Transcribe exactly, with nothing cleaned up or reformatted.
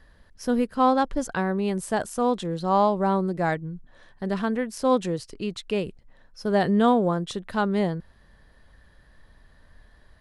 So he called up his army and set soldiers all round the garden, and a hundred soldiers to each gate, so that no one should come in.